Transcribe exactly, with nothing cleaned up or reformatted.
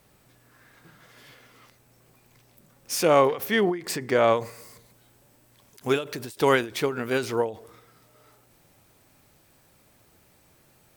So a few weeks ago, we looked at the story of the children of Israel